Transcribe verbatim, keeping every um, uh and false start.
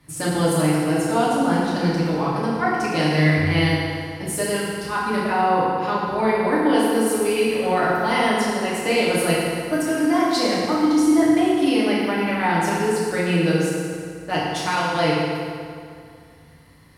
Simple as like, let's go out to lunch and then take a walk in the park together. And instead of talking about how boring work was this week or our plans for the next day, it was like, let's go to that gym. Oh, did you see that Nike? And like running around. So just bringing those, that childlike